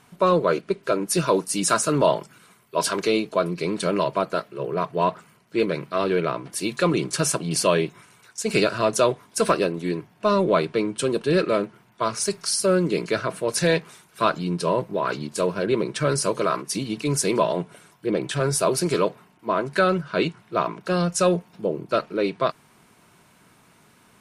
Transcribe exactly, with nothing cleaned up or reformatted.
包圍逼近之後自殺身亡。洛杉磯郡警長羅伯特·勞納話：呢一名亞裔男子今年七十二歲。星期日下晝，執法人員包圍並進入咗一輛白色雙型嘅客貨車，發現咗懷疑就係呢名槍手嘅男子已經死亡。呢名槍手星期六晚間喺南加州蒙特利伯